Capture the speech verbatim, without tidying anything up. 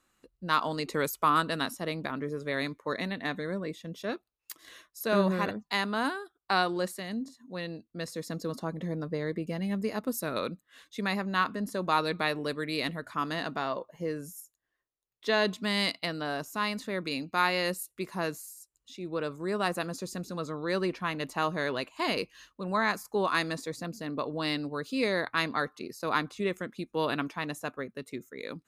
not only to respond, and that setting boundaries is very important in every relationship. So mm-hmm. had Emma uh, listened when Mister Simpson was talking to her in the very beginning of the episode, she might have not been so bothered by Liberty and her comment about his judgment and the science fair being biased, because she would have realized that Mister Simpson was really trying to tell her, like, hey, when we're at school, I'm Mister Simpson, but when we're here, I'm Archie. So I'm two different people, and I'm trying to separate the two for you.